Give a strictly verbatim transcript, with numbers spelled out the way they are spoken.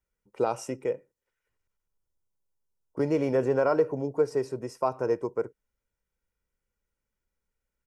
classiche. Quindi in linea generale comunque sei soddisfatta del tuo percorso?